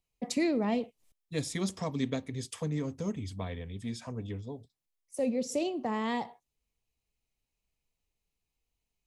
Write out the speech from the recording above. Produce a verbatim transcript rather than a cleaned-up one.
too, right? Yes, he was probably back in his twenties or thirties by then, if he's one hundred years old. So you're saying that